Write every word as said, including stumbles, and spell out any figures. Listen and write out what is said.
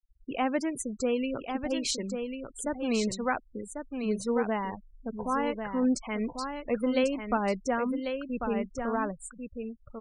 The evidence of daily the occupation, of daily occupation suddenly interrupted, suddenly was all there. The quiet content overlaid by a dumb, creeping paralysis.